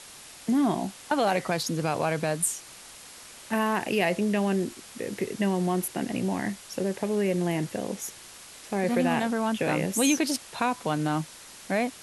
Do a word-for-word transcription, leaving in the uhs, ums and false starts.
No. I have a lot of questions about waterbeds. Uh, yeah, I think no one, no one wants them anymore. So they're probably in landfills. Sorry Does for that. Never want Joyous. Them? Well, you could just pop one though, right?